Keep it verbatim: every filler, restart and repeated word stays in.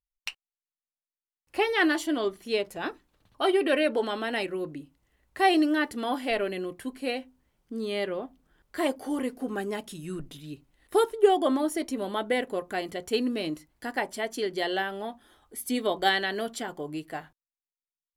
Kenya National Theatre oyudore e boma ma Nairobi. Ka in ng'at ma ohero neno tuke, nyiero, kae kore kuma nyaki yudrie. Thoth jogo ma osetimo maber korka entertainment kaka Churchill Jalango, Steve Ogana nochako gi ka.